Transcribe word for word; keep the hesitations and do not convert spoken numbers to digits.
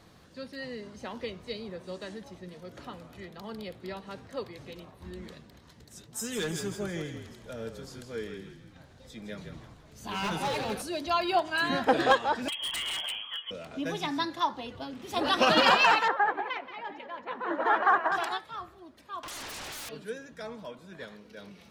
就是想要给你建议的时候，但是其实你会抗拒，然后你也不要他特别给你资源。资源是会呃，就是会尽量这样。啥？有资源就要用啊！你不想当靠北，你不想当，你看他又捡到奖，想当靠父靠。我觉得是刚好就是两两